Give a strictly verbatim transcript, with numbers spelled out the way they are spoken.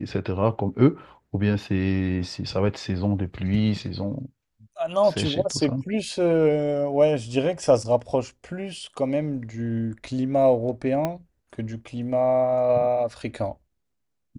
et cetera, comme eux, ou bien c'est, c'est- ça va être saison de pluie, saison Ah non, tu sèche vois, et tout c'est ça? plus, euh, ouais, je dirais que ça se rapproche plus quand même du climat européen que du climat africain.